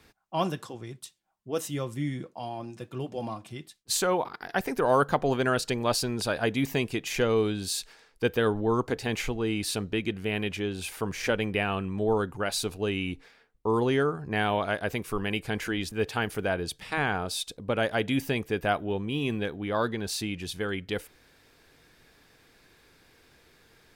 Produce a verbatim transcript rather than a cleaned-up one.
on the COVID. What's your view on the global market? So I think there are a couple of interesting lessons. I, I do think it shows that there were potentially some big advantages from shutting down more aggressively earlier. Now, I, I think for many countries, the time for that is past, but I, I do think that that will mean that we are going to see just very different